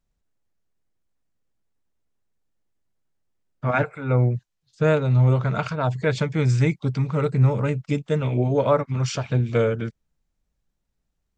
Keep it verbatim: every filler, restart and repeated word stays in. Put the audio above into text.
هو عارف لو فعلا هو لو كان اخذ على فكره الشامبيونز ليج كنت ممكن اقول لك ان هو قريب جدا وهو اقرب مرشح لل...